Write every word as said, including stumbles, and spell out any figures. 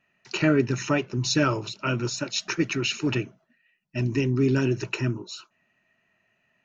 carried the freight themselves over such treacherous footing, and then reloaded the camels.